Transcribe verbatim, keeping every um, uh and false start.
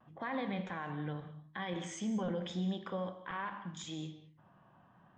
Quale metallo ha il simbolo chimico A G?